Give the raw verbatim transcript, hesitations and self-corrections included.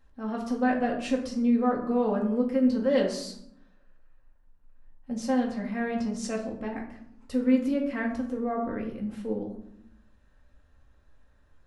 I'll have to let that trip to New York go and look into this. And Senator Harrington settled back to read the account of the robbery in full.